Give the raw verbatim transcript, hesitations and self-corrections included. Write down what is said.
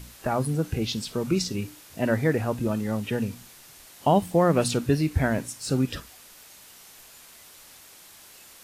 thousands of patients for obesity and are here to help you on your own journey. All four of us are busy parents, so we t-